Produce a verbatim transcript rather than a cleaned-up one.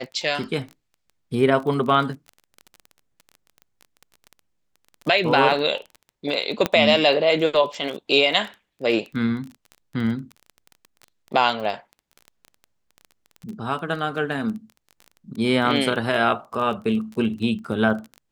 अच्छा ठीक है, हीराकुंड बांध। भाई और बाघ, मेरे को पहला हम्म लग रहा है जो ऑप्शन ए है ना, वही हम्म हम्म बांगड़ा। भाखड़ा नागल डैम, ये आंसर हम्म। है आपका बिल्कुल ही गलत।